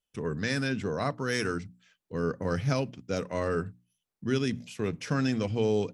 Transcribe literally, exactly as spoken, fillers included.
or manage or operate or, or, or help that are really sort of turning the whole